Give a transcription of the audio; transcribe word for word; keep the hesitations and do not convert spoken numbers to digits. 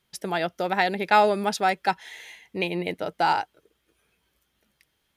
majoittua vähän jonnekin kauemmas vaikka, niin, niin tota,